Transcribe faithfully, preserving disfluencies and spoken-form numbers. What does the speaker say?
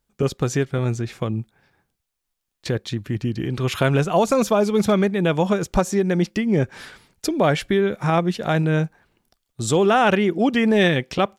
Das passiert, wenn man sich von ChatGPT die Intro schreiben lässt. Ausnahmsweise übrigens mal mitten in der Woche. Es passieren nämlich Dinge. Zum Beispiel habe ich eine Solari Udine Club